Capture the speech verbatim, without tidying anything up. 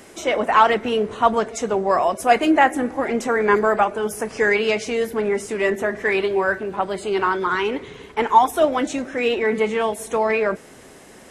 without it being public to the world. So I think that's important to remember about those security issues when your students are creating work and publishing it online. And also, once you create your digital story or